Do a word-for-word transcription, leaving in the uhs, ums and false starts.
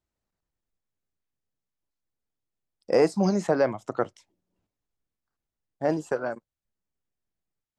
آه، اسمه هاني سلامة، افتكرت. هاني سلامة.